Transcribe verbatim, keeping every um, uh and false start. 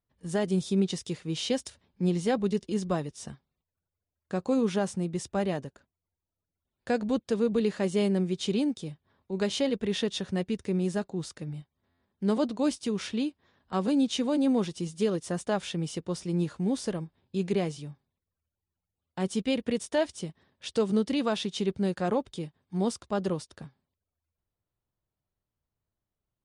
За день химических веществ нельзя будет избавиться. Какой ужасный беспорядок. Как будто вы были хозяином вечеринки, угощали пришедших напитками и закусками. Но вот гости ушли, а вы ничего не можете сделать с оставшимися после них мусором и грязью. А теперь представьте, что внутри вашей черепной коробки мозг подростка.